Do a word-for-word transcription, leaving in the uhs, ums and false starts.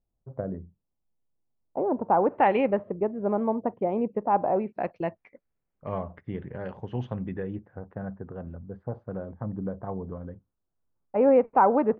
عليه. ايوه انت اتعودت عليه، بس بجد زمان مامتك يا عيني بتتعب قوي في اكلك. اه كثير، آه، خصوصا بدايتها كانت تتغلب، بس هسه لا الحمد لله تعودوا علي. ايوه هي اتعودت